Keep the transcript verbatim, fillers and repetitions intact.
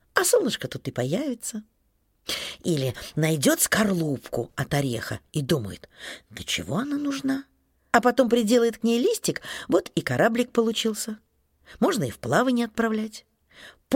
а солнышко тут и появится. Или найдет скорлупку от ореха и думает, для чего она нужна? А потом приделает к ней листик, вот и кораблик получился. Можно и в плавание отправлять.